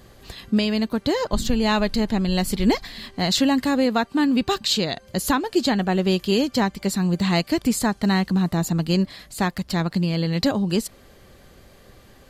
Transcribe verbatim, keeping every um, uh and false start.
මේ වෙනකොට ඔස්ට්‍රේලියාවට පැමිණලා සිටින ශ්‍රී ලංකාවේ වත්මන් විපක්ෂය සමගි ජන බලවේගයේ ජාතික සංවිධායක තිස්ස අත්තනායක මහතා සමගින් සාකච්ඡාවක නියැලෙනට ඔහුගේ